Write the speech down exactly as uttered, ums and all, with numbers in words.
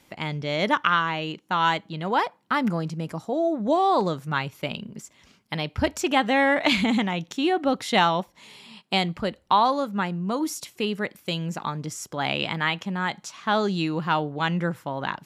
ended, I thought, you know what? I'm going to make a whole wall of my things. And I put together an IKEA bookshelf and put all of my most favorite things on display. And I cannot tell you how wonderful that